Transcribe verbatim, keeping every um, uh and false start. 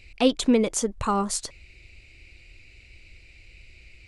Eight minutes had passed.